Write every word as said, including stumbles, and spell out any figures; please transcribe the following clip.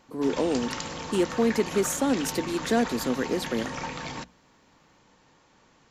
grew old, he appointed his sons to be judges over Israel.